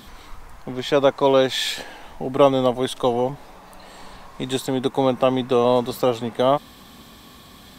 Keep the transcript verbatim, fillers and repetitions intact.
Wysiada koleś ubrany na wojskowo. Idzie z tymi dokumentami do, do strażnika.